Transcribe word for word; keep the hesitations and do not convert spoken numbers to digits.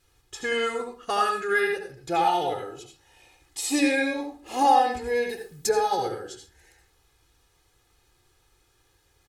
two hundred dollars. two hundred dollars.